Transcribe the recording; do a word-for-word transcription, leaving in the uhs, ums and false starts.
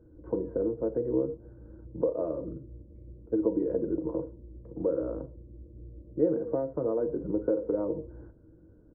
twenty-seventh, I think it was. But um, it's gonna be the end of this month. But uh, yeah, man, fire song. I like this. I'm excited for the album.